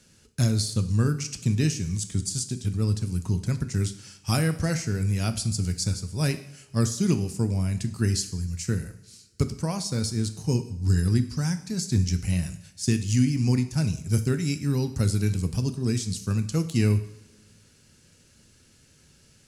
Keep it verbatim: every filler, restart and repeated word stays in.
As submerged conditions, consistent in relatively cool temperatures, higher pressure, and the absence of excessive light are suitable for wine to gracefully mature. But the process is, quote, rarely practiced in Japan, said Yui Moritani, the thirty-eight-year-old president of a public relations firm in Tokyo.